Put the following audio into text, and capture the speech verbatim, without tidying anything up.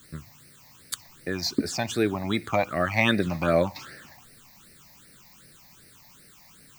is essentially when we put our hand in the bell,